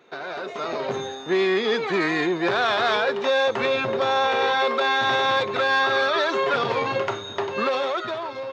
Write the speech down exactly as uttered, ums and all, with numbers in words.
विधि व्याज विवाद